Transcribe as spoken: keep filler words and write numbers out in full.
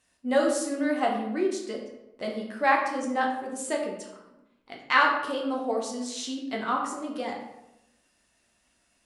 No sooner had he reached it than he cracked his nut for the second time, and out came the horses, sheep, and oxen again.